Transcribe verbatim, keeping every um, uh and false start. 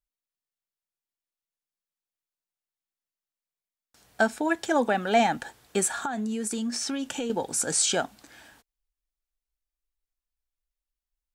A four kilogram lamp is hung using three cables as shown.